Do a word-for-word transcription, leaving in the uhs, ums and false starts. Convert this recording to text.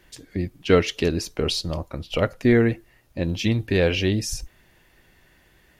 with George Kelly's personal construct theory and Jean Piaget's